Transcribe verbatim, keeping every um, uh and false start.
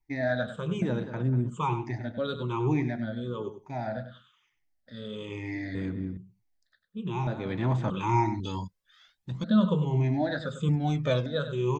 que a la salida del jardín de infantes, recuerdo que una abuela me había ido a buscar, eh, y nada, que veníamos hablando. Después tengo como memorias así muy perdidas de